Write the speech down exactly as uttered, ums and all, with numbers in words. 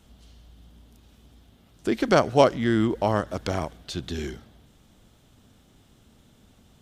Think about what you are about to do.